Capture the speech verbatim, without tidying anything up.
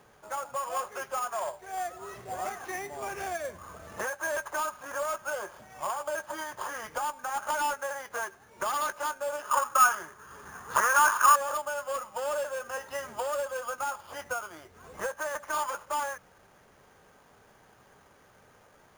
Gaz bak Stefano. Եթե այդքան սիրված ես, համեցի իչի, կամ նախարարներից հետ, դավաճանների խորտայի, երաշխավորում են, որ որևէ մեկին որևէ վնաս չի տրվի, եթե այդքան վստահ